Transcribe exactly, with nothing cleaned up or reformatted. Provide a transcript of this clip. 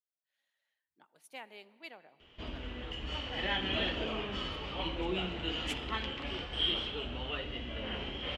Notwithstanding, we don't know. 계란을 더 놓인 듯한 한식을 먹어야 된다.